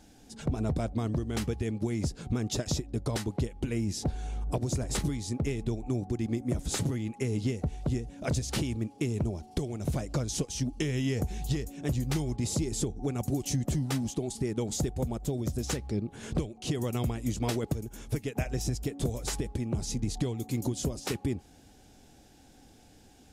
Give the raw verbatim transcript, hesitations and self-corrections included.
Man, a bad man, remember them ways. Man, chat shit, the gun would get blazed. I was like sprees in air, don't know, but they make me have a spray in air, yeah, yeah. I just came in air, no, I don't wanna fight gunshots, you air, yeah, yeah. And you know this, yeah, so when I brought you two rules, don't stare, don't step on my toe is the second. Don't care and I might use my weapon. Forget that, let's just get to hot step in. I see this girl looking good, so I step in.